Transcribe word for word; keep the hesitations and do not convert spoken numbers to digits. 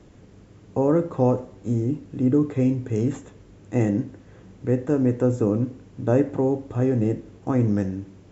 Oracort E Lidocaine Paste and Betamethasone Dipropionate Ointment